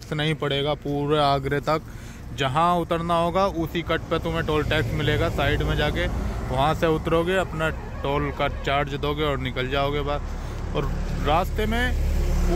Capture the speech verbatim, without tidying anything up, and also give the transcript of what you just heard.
नहीं पड़ेगा पूरे आगरे तक। जहाँ उतरना होगा उसी कट पे तुम्हें टोल टैक्स मिलेगा, साइड में जाके वहाँ से उतरोगे, अपना टोल का चार्ज दोगे और निकल जाओगे बस। और रास्ते में